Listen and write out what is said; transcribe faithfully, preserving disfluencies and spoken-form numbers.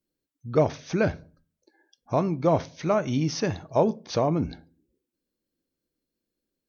Gafle. Han gafla i seg alt sammen.